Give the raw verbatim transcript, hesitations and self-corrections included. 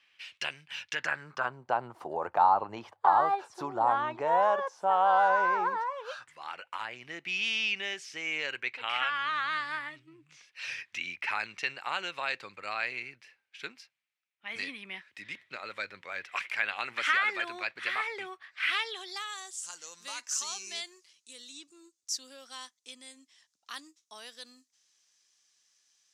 Dann, dann, dann, dann vor gar nicht allzu langer Zeit war eine Biene sehr bekannt. Die kannten alle weit und breit. Stimmt's? Weiß nee, ich nicht mehr. Die liebten alle weit und breit. Ach, keine Ahnung, was hallo, die alle weit und breit mit der machten. Hallo, hallo Lars. Hallo Maxi. Willkommen, ihr lieben ZuhörerInnen, an euren